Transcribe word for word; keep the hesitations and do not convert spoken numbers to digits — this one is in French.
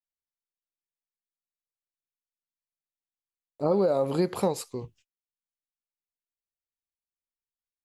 Ah ouais, un vrai prince, quoi.